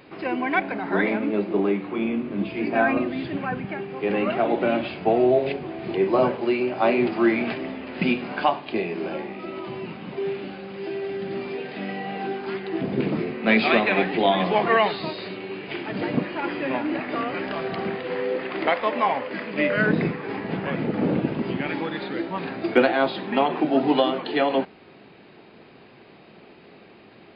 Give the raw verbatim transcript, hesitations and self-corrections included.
And we're not going to hurt him. Green is the late queen, and she is has, any reason why we can't go in a calabash bowl, a lovely ivory pikake. Nice round of applause. Walk around. I'd like to talk to him, that's all. Back up now. You gotta go this way. I'm gonna ask Nakubuhula Kiano.